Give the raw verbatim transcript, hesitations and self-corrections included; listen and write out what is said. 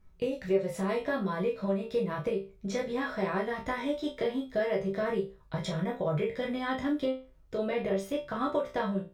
एक व्यवसाय का मालिक होने के नाते जब यह ख्याल आता है कि कहीं कर अधिकारी अचानक ऑडिट करने आ धमके, तो मैं डर से कांप उठता हूँ।